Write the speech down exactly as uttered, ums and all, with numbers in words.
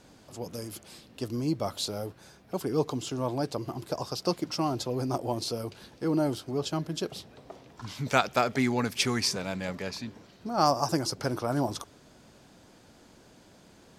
of what they've given me back. So hopefully it will come sooner rather than later. I'm, I'm, I'll still keep trying until I win that one. So who knows? World Championships. that that'd be one of choice then, Andy, I'm guessing. Well, I think that's the pinnacle anyone's.